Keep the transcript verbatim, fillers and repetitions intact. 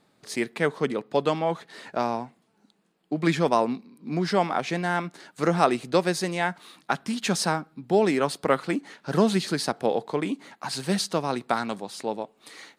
cirkev, chodil po domoch, ubližoval mužom a ženám, vrhal ich do väzenia a tí, čo sa boli rozprchli, rozišli sa po okolí a zvestovali Pánovo slovo.